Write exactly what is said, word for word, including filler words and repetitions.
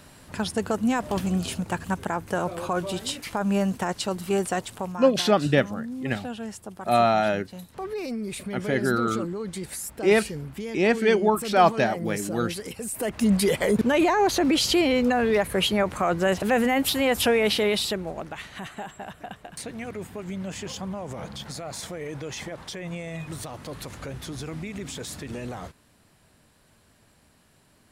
Każdego dnia powinniśmy tak naprawdę obchodzić, pamiętać, odwiedzać, pomagać. No, something different, you know. Myślę, że jest to bardzo ważny dzień. Powinniśmy, bo jest dużo ludzi w starszym wieku. If it works out that way, we're... jest taki dzień. No ja osobiście no, jakoś nie obchodzę. Wewnętrznie czuję się jeszcze młoda. Seniorów powinno się szanować za swoje doświadczenie, za to, co w końcu zrobili przez tyle lat.